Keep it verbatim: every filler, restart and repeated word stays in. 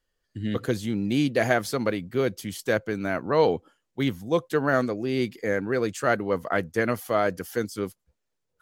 mm-hmm. because you need to have somebody good to step in that role. We've looked around the league and really tried to have identified defensive